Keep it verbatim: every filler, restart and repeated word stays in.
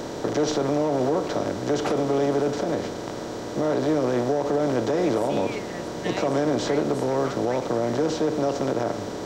just at a normal work time. Just couldn't believe it had finished. You know, they'd walk around in days almost. They'd come in and sit at the boards and walk around just as if nothing had happened.